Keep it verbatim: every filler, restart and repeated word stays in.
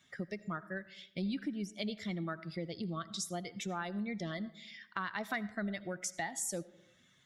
Copic marker. Now you could use any kind of marker here that you want. Just let it dry when you're done. Uh, I find permanent works best, so